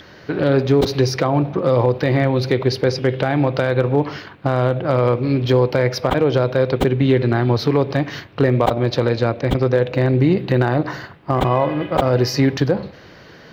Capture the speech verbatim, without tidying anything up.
जो डिस्काउंट होते हैं उसके कोई स्पेसिफिक टाइम होता है, अगर वो जो होता है एक्सपायर हो जाता है तो फिर भी ये डिनाई मौसूल होते हैं, क्लेम बाद में चले जाते हैं। तो that can be denial received to the